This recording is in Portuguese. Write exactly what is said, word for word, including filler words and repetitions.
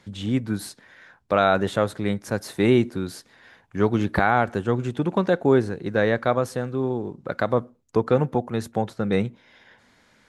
pedidos para deixar os clientes satisfeitos, jogo de carta, jogo de tudo quanto é coisa. E daí acaba sendo, acaba tocando um pouco nesse ponto também.